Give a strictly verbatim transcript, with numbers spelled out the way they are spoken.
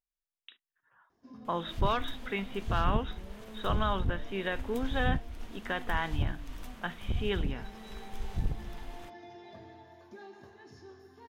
Els ports principals són els de Siracusa i Catània, a Sicília.